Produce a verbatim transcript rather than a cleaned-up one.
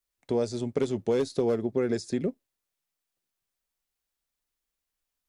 ¿Tú haces un presupuesto o algo por el estilo?